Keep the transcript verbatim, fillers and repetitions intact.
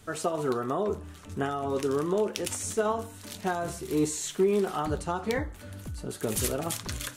ourselves a remote. Now the remote itself has a screen on the top here, so let's go and put that off.